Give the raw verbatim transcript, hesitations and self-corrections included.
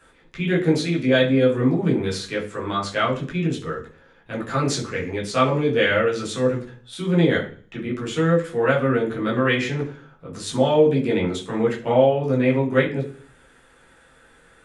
Peter conceived the idea of removing this skiff from Moscow to Petersburg and consecrating it solemnly there as a sort of souvenir to be preserved forever in commemoration of the small beginnings from which all the naval greatness